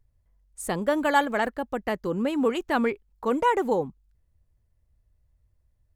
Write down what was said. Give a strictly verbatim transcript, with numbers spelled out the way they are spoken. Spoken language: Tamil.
சங்கங்களால் வளர்க்கப்பட்ட தொன்மை மொழி தமிழ். கொண்டாடுவோம்!